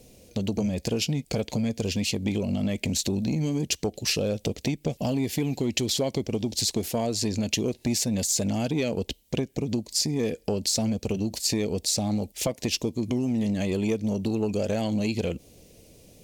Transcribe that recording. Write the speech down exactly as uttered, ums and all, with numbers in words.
dugometražni, kratkometražnih je bilo na nekim studijima već pokušaja tog tipa, ali je film koji će u svakoj produkcijskoj fazi, znači od pisanja scenarija, od predprodukcije, od same produkcije, od samog faktičkog glumljenja, jer jedno od uloga realno igra